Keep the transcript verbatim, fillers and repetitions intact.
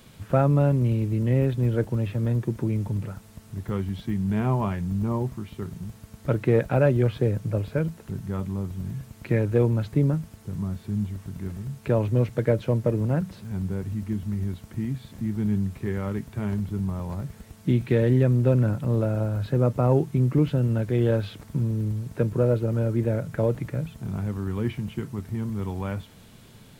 fama, ni diners, ni reconeixement que ho puguin comprar. Because you see, now I know for certain perquè ara jo sé del cert that God loves me, que Déu m'estima, that my sins are forgiven, que els meus pecats són perdonats, and that He gives me His peace even in chaotic times in my life, i que Ell em dona la seva pau inclús en aquelles mm, temporades de la meva vida caòtiques. And I have a relationship with Him that'll last